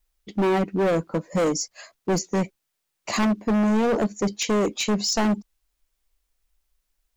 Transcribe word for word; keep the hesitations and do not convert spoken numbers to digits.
admired work of his was the campanile of the church of Saint